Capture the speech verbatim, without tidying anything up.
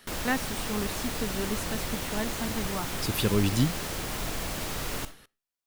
Place sur le site de l'espace culturel Saint-Grégoire. Sophie Rochdy.